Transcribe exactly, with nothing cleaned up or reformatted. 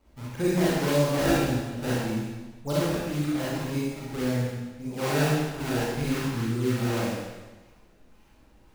Click that bell button study. What if you activate the brand in order to obtain the delivery?